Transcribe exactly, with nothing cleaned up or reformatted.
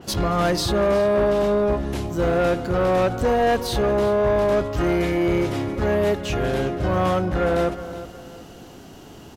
My soul, the God that sought thee, wretched wanderer.